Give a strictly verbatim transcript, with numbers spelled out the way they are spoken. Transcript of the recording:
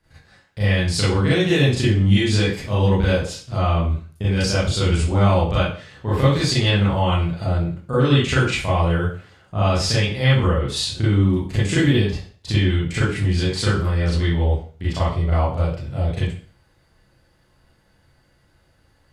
And so we're going to get into music a little bit um, in this episode as well, but we're focusing in on an early church father, uh, Saint Ambrose, who contributed to church music, certainly, as we will be talking about, but uh, con-